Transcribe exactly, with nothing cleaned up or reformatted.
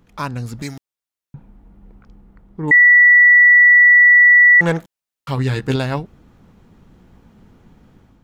อ่านหนังสือพิมพ์รู้นั้นข่าวใหญ่ไปแล้ว